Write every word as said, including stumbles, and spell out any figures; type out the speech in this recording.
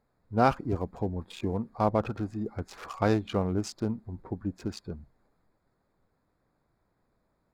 Nach ihrer Promotion arbeitete sie als freie Journalistin und Publizistin.